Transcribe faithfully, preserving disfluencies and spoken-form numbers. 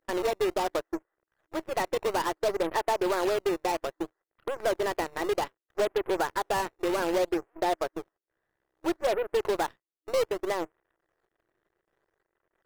and where they die for two. Which that take over as president after the one where they die for two. Goodluck Jonathan, the leader, where take over after the one where they die for two. Which will take over May twenty-ninth.